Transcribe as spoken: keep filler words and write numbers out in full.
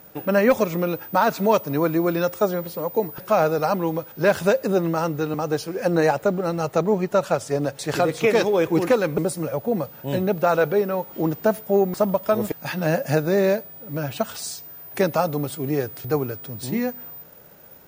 منها يخرج من ما عادش مواطن يولي يولي نتخزن في الحكومه. هذا العمل لا ياخذ اذن ما عند ما عندش لان يعتبر ان نعتبروه اطار خاص يعني شي خالد سكات ويتكلم باسم الحكومه ان نبدا على بينه ونتفقوا مسبقا. احنا هذا ما شخص كانت عنده مسؤوليات في الدوله التونسيه